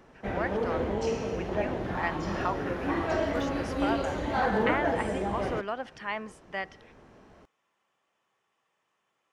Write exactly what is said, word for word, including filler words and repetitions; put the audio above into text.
worked on with you and how can we push this further. And I think also a lot of times that